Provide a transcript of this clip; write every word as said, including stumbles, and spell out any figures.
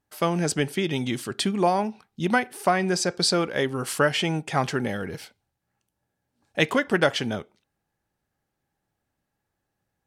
phone has been feeding you for too long, you might find this episode a refreshing counter-narrative. A quick production note.